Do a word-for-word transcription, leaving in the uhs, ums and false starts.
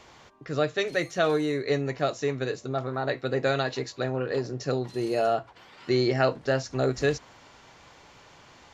Because I think they tell you in the cutscene that it's the mathematic, but they don't actually explain what it is until the uh, the help desk notice.